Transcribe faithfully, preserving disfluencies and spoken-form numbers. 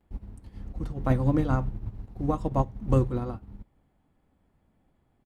กูโทรไปเขาก็ไม่รับกูว่าเขาบล็อกเบอร์กูแล้วล่ะ